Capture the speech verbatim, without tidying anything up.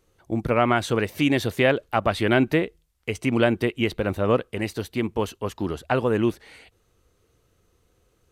Un programa sobre cine social apasionante, estimulante y esperanzador en estos tiempos oscuros. Algo de luz